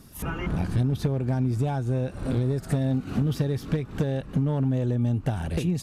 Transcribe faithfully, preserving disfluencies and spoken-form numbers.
Dacă nu se organizează, vedeți că nu se respectă norme elementare.